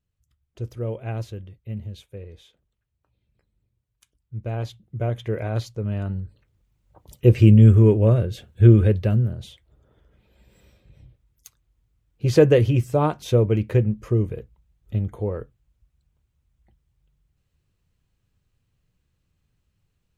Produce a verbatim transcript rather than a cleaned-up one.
to throw acid in his face. Bas- Baxter asked the man if he knew who it was, who had done this. He said that he thought so, but he couldn't prove it in court.